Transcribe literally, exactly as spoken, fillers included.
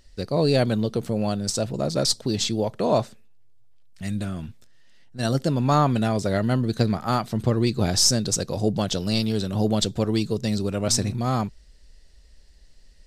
Like, oh yeah, I've been looking for one and stuff. Well, that's that's cool. And she walked off, and um, and then I looked at my mom and I was like, I remember because my aunt from Puerto Rico has sent us like a whole bunch of lanyards and a whole bunch of Puerto Rico things or whatever. I said, hey mom,